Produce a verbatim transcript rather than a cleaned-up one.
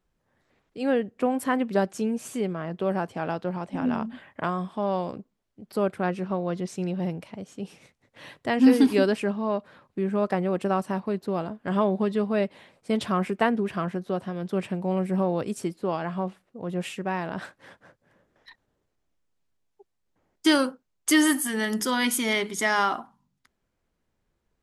因为中餐就比较精细嘛，有多少调料多少调料，嗯然后做出来之后，我就心里会很开心。但是有的时候，比如说我感觉我这道菜会做了，然后我会就会先尝试单独尝试做它们，做成功了之后我一起做，然后我就失败了。就就是只能做一些比较